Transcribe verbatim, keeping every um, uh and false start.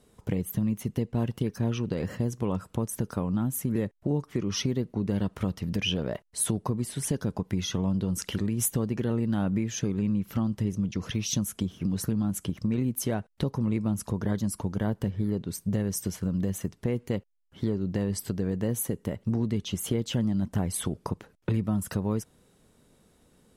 Predstavnici te partije kažu da je Hezbolah podstakao nasilje u okviru šireg udara protiv države. Sukobi su se, kako piše londonski list, odigrali na bivšoj liniji fronta između hrišćanskih i muslimanskih milicija tokom libanskog građanskog rata hiljadu devetsto sedamdeset pete do hiljadu devetsto devedesete. budeći sjećanja na taj sukob. Libanska vojska